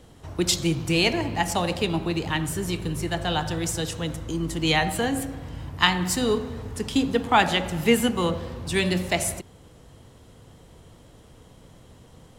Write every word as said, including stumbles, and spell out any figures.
which they did. That's how they came up with the answers. You can see that a lot of research went into the answers. And two, to keep the project visible during the festival.